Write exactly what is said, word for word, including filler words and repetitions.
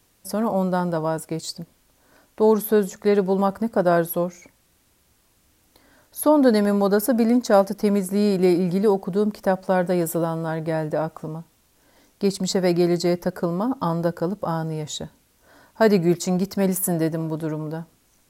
Sonra ondan da vazgeçtim. Doğru sözcükleri bulmak ne kadar zor. Son dönemin modası bilinçaltı temizliği ile ilgili okuduğum kitaplarda yazılanlar geldi aklıma. Geçmişe ve geleceğe takılma, anda kalıp anı yaşa. Hadi Gülçin, gitmelisin dedim bu durumda.